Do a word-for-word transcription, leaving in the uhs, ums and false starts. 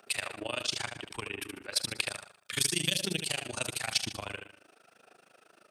account? Why aren't you happy to put it into an investment account? Because the investment account will have a cash component.